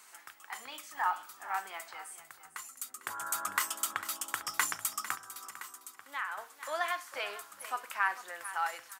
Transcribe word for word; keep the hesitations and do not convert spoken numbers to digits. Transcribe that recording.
and neaten up around the edges. Now, all I have to do is pop a candle inside.